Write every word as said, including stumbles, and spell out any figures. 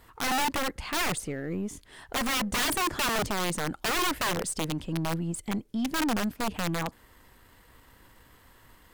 our new Dark Tower series, over a dozen commentaries on all your favorite Stephen King movies, and even monthly hangout